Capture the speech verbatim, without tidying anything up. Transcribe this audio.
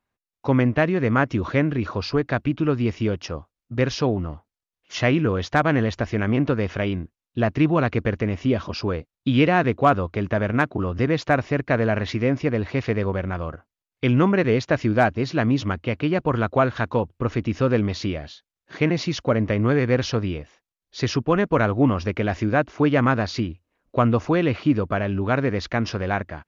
Comentario de Matthew Henry Josué capítulo dieciocho, verso uno. Shailo estaba en el estacionamiento de Efraín, la tribu a la que pertenecía Josué, y era adecuado que el tabernáculo debe estar cerca de la residencia del jefe de gobernador. El nombre de esta ciudad es la misma que aquella por la cual Jacob profetizó del Mesías. Génesis cuarenta y nueve verso diez. Se supone por algunos de que la ciudad fue llamada así, cuando fue elegido para el lugar de descanso del arca,